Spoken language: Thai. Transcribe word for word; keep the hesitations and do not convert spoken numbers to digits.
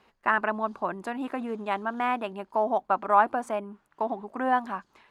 การประมวลผลเจ้าหน้าที่ก็ยืนยันว่าแม่เด็กเนี่ยโกหกแบบร้อยเปอร์เซ็นต์โกหกทุกเรื่องค่ะ